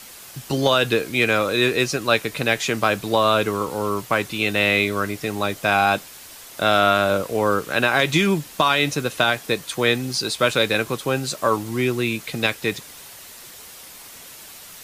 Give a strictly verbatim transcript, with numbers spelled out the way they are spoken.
blood, you know, it isn't like a connection by blood or, or by D N A or anything like that. Uh, or and I do buy into the fact that twins, especially identical twins, are really connected